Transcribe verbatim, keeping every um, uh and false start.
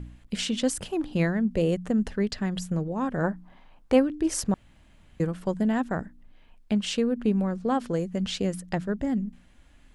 If she just came here and bathed them three times in the water, they would be smaller and beautiful than ever, and she would be more lovely than she has ever been.